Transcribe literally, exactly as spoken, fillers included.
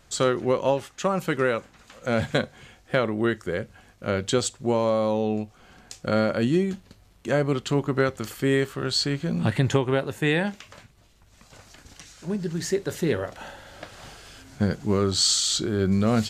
So, well, I'll try and figure out uh, how to work that. Uh, just while, uh, are you able to talk about the fair for a second? I can talk about the fair. When did we set the fair up? It was in nineteen